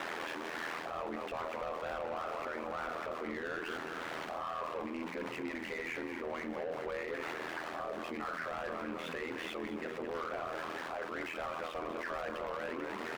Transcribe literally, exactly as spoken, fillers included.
Uh, we've talked about that a lot during the last couple of years, uh, but we need good communication going both ways uh, between our tribes and the states so we can get the word out. I've reached out to some of the tribes already.